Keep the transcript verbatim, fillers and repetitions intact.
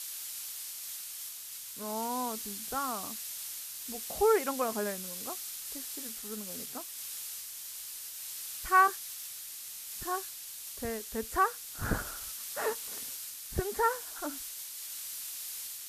어, 진짜? 뭐 콜 이런 거랑 관련 있는 건가? 택시를 부르는 거니까? 타? 타? 대, 대차? 승차?